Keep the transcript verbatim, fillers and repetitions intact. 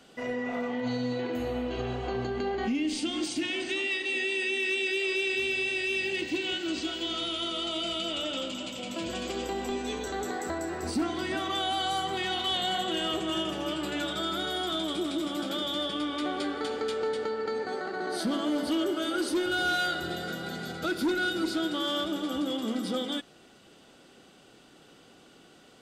İnsan sevdiğini biten zaman canı yanar, yanar, yanar, yanar. Sazır mevzile ötüren zaman canı